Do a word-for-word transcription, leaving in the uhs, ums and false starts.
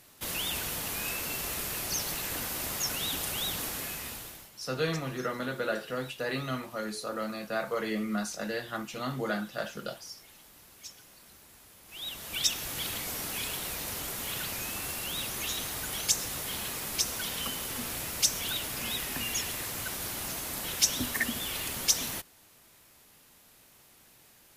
صدای مدیرعامل بلک راک در این نامه‌های سالانه درباره این مسئله همچنان بلندتر شده است.